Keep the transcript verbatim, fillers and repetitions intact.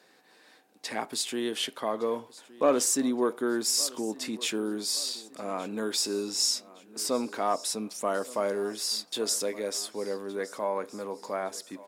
tapestry of Chicago. A lot of city workers, school teachers, uh, nurses, some cops, some firefighters, just, I guess, whatever they call, like, middle class people.